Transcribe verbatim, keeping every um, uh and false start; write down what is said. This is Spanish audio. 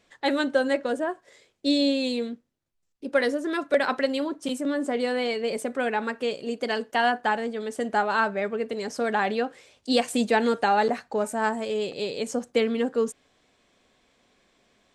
Hay un montón de cosas. Y, y por eso se me, pero aprendí muchísimo en serio de, de ese programa que literal cada tarde yo me sentaba a ver porque tenía su horario y así yo anotaba las cosas, eh, eh, esos términos que